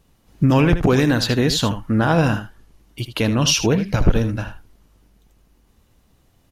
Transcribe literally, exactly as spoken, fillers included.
No le pueden hacer eso, nada, y que no suelta prenda.